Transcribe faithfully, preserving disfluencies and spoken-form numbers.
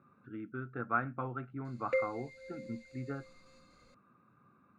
Betriebe der Weinbauregion Wachau sind Mitglieder